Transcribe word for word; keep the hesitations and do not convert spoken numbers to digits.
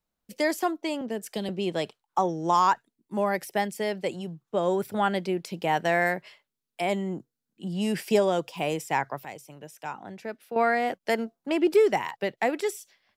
if there's something that's going to be like a lot more expensive that you both want to do together and you feel okay sacrificing the Scotland trip for it, then maybe do that. But I would just